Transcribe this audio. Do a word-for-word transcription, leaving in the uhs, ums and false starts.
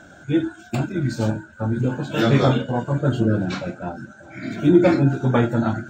Jadi nanti bisa kami dapat sebagai program kan sudah menyampaikan. Ini kan untuk kebaikan adik.